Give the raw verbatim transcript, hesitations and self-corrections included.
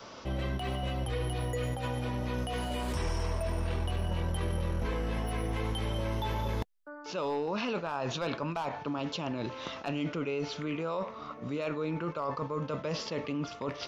So hello guys, welcome back to my channel, and in today's video we are going to talk about the best settings for